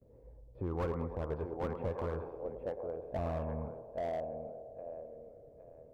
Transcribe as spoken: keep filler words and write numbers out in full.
to what it means to have a dispute checklist, and